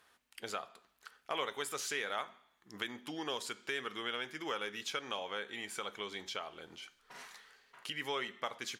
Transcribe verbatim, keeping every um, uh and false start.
Esatto. Allora, questa sera, ventuno settembre duemilaventidue alle diciannove, inizia la Closing Challenge. Chi di voi parteciperà